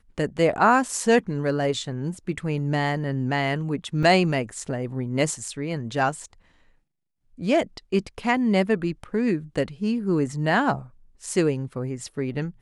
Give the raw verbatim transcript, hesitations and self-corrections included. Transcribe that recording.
that there are certain relations between man and man which may make slavery necessary and just, yet it can never be proved that he who is now suing for his freedom